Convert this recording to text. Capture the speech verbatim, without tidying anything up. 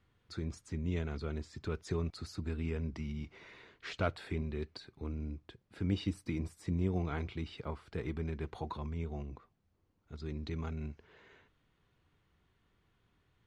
zu inszenieren, also eine Situation zu suggerieren, die stattfindet. Und für mich ist die Inszenierung eigentlich auf der Ebene der Programmierung, also indem man